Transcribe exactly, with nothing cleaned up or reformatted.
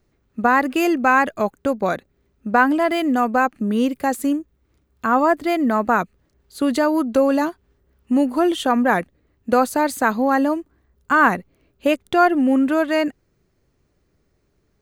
ᱵᱟᱨᱜᱮᱞ ᱵᱟᱨ ᱚᱠᱴᱳᱵᱚᱨ ᱵᱟᱝᱞᱟ ᱨᱮᱱ ᱱᱚᱵᱟᱵ ᱢᱤᱨ ᱠᱟᱥᱤᱢ, ᱟᱣᱟᱫᱷ ᱨᱮᱱ ᱱᱚᱵᱟᱵ ᱥᱩᱡᱟᱼᱩᱫᱼᱫᱳᱣᱞᱟ, ᱢᱩᱜᱷᱚᱞ ᱥᱚᱢᱨᱟᱴ ᱫᱚᱥᱟᱨ ᱥᱟᱦᱚ ᱟᱞᱚᱢ ᱟᱨ ᱦᱮᱠᱴᱚᱨ ᱢᱩᱱᱨᱳ ᱨᱮᱱ